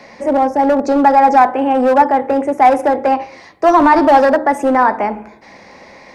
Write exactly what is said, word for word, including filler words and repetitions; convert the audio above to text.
जैसे बहुत सारे लोग जिम वगैरह जाते हैं, योगा करते हैं, एक्सरसाइज करते हैं, तो हमारी बहुत ज़्यादा पसीना आता है।